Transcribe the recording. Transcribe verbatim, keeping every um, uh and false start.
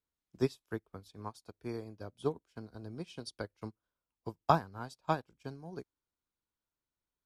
This frequency must appear in the absorption and emission spectrum of ionized hydrogen molecules.